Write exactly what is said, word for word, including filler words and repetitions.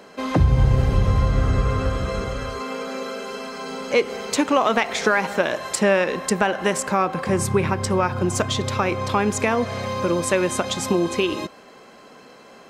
It took a lot of extra effort to develop this car because we had to work on such a tight timescale, but also with such a small team.